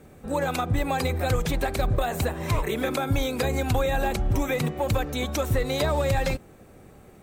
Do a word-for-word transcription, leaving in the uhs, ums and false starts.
Gura mapima nikalo chitaka baza. Remember me nga nyimbo ya la tuve ni poverty chose ni yawe yale.